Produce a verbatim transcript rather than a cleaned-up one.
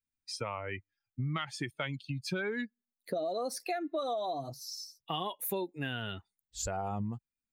So massive thank you to Carlos Campos, Art Faulkner, Sam